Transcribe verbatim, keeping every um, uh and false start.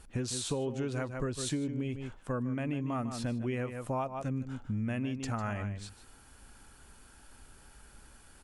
His soldiers have pursued me for many months, and we have fought them many times.